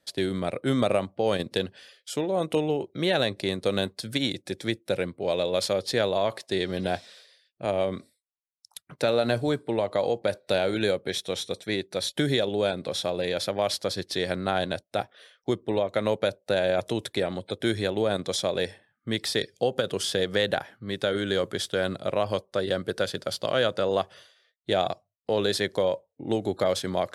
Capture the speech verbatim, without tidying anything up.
Ymmärrän, ymmärrän pointin. Sulla on tullut mielenkiintoinen twiitti Twitterin puolella, sä oot siellä aktiivinen. Ähm, tällainen huippuluokan opettaja yliopistosta twiittasi tyhjän luentosaliin ja sä vastasit siihen näin, että huippuluokan opettaja ja tutkija, mutta tyhjä luentosali. Miksi opetus ei vedä? Mitä yliopistojen rahoittajien pitäisi tästä ajatella? Ja olisiko